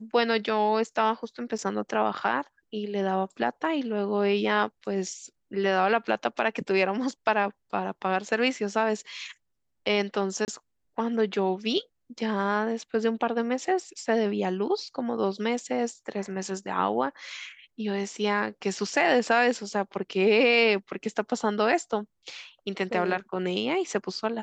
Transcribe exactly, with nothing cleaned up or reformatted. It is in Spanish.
Bueno, yo estaba justo empezando a trabajar y le daba plata y luego ella pues le daba la plata para que tuviéramos para, para pagar servicios, ¿sabes? Entonces, cuando yo vi, ya después de un par de meses se debía luz, como dos meses, tres meses de agua, y yo decía, ¿qué sucede, sabes? O sea, ¿por qué, por qué está pasando esto? Intenté hablar Sí, con ella y se puso a la